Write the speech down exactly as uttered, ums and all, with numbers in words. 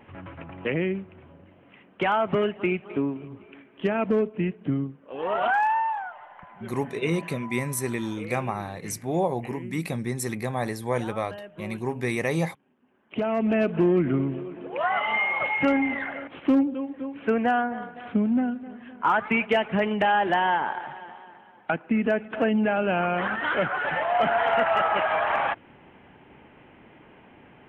ए, क्या बोलती तू क्या बोलती तू. جروب A كان بينزل الجامعة أسبوع، وجروب B كان بينزل الجامعة الأسبوع اللي بعده، يعني جروب يريح. क्या मैं बोलूं सुन सुन सुना सुना आती क्या खंडाला आती क्या खंडाला